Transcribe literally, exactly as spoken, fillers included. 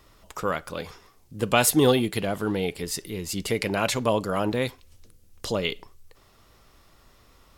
correctly. The best meal you could ever make is, is you take a Nacho Bel Grande plate,